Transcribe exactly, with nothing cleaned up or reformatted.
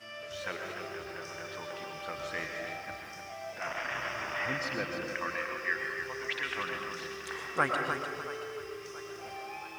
Hence led to the tornado here. But there's still tornadoes. Right, right, right.